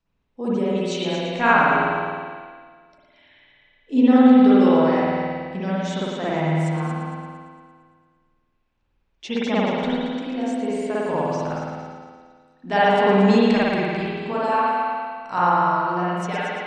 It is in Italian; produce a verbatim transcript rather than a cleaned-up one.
o di amici cari. In ogni dolore, in ogni sofferenza, cerchiamo tutti la stessa cosa, dalla formica più piccola all'anziano